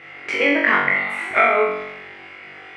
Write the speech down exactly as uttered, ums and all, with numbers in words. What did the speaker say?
in the comments. Uh-oh.